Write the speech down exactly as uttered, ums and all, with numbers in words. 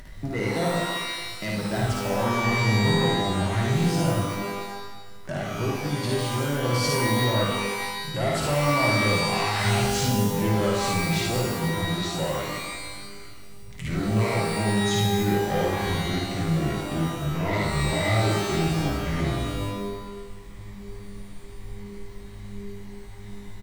Bigger. And but that's all the lines up. That book we just read, so like, that's why I'm like, yo, I have to give us some respect because it's like, you're not going to get all convicted that if not now, it will be.